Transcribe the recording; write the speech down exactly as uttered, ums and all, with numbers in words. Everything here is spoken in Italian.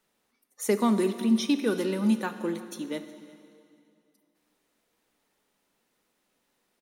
secondo il principio delle unità collettive.